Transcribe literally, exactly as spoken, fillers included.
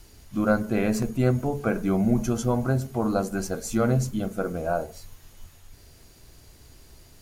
Durante ese tiempo perdió muchos hombres por las deserciones y enfermedades.